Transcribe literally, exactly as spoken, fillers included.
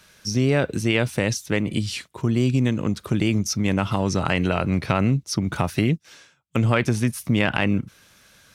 sehr, sehr fest, wenn ich Kolleginnen und Kollegen zu mir nach Hause einladen kann zum Kaffee. Und heute sitzt mir ein